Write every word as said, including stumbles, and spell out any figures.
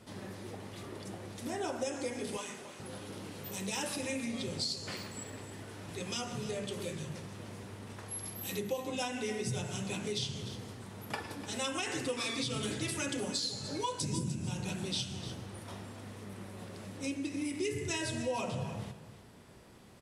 Many of them came before him, and they had three regions. The man put them together. And the popular name is amalgamation. And I went into my dictionary, different ones. What is amalgamation? In the business world,